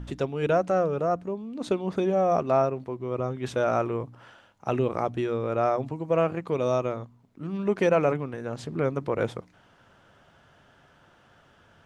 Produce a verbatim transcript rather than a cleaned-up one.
cita muy grata, ¿verdad? Pero no sé, me gustaría hablar un poco, ¿verdad? Aunque sea algo, algo rápido, ¿verdad? Un poco para recordar eh, lo que era hablar con ella, simplemente por eso.